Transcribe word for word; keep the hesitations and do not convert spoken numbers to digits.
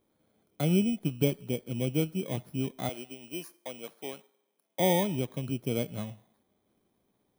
I'm willing to bet that a majority of you are reading this on your phone or your computer right now.